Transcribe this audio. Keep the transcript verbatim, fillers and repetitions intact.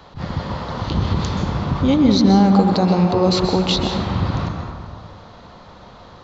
я не знаю когда нам было скучно